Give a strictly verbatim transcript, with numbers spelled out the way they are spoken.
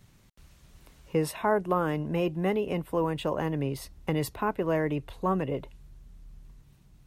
His hard line made many influential enemies, and his popularity plummeted.